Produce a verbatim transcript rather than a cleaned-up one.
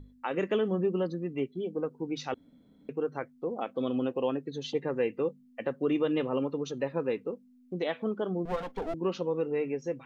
আগের কালের মুভিগুলো যদি দেখি, এগুলো খুবই শান্তি করে থাকতো, আর তোমার মনে করো অনেক কিছু শেখা যাইতো, একটা পরিবার নিয়ে ভালো মতো বসে দেখা যাইতো। কিন্তু এখনকার মুভি অনেকটা উগ্র স্বভাবের হয়ে গেছে।